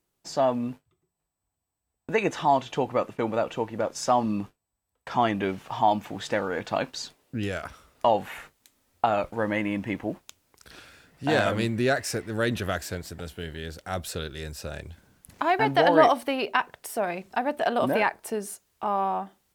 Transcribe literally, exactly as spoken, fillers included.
some... I think it's hard to talk about the film without talking about some kind of harmful stereotypes. Yeah. Of uh, Romanian people. Yeah, um, I mean, the accent, the range of accents in this movie is absolutely insane. I read and that Rory... a lot of the act. Sorry, I read that a lot of no. the actors are